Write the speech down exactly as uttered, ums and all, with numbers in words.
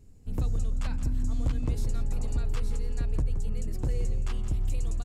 Fuck with no thoughts. I'm on a mission, I'm painting my vision, and I be thinking, and it's clear to me. Can't nobody